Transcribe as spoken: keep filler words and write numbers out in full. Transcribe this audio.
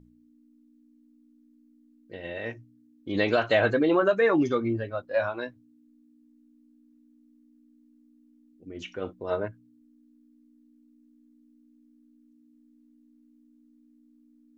É. E na Inglaterra também ele manda bem alguns joguinhos da Inglaterra, né? O meio de campo lá, né?